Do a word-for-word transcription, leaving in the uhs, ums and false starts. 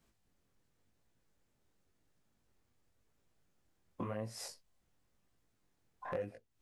ماشي. حلو.